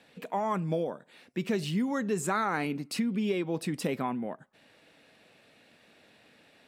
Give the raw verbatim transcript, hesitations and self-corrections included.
Take on more because you were designed to be able to take on more.